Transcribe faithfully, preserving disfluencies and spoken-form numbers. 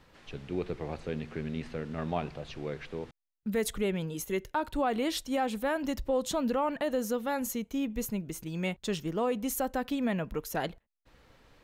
që duhet të përfaqësoj një kryeministër normal, ta quaj kështu. Veç kryeministrit, aktualisht jashtë vendit po çndron edhe zëvendësi i tij Bisnik Bislimi, që zhvilloi disa takime në Bruksel.